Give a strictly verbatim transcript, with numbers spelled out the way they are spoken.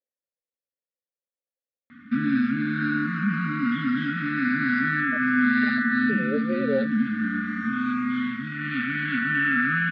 Sì, è vero.